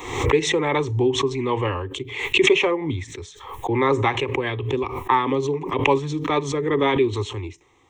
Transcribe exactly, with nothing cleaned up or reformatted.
pressionar as bolsas em Nova York, que fecharam mistas, com o Nasdaq apoiado pela Amazon após resultados agradarem os acionistas.